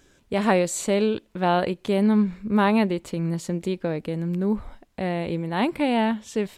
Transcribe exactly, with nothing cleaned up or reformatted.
Jeg har jo selv været igennem mange af de tingene, som de går igennem nu uh, i min egen karriere. Så